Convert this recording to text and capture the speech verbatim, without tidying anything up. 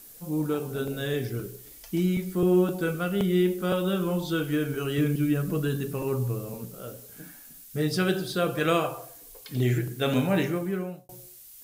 couleur de neige. Il faut te marier par devant ce vieux mûrier. Je ne me souviens pas des, des paroles. Mais ça va être tout ça. Puis alors, les, dans le moment, les joueurs au violon.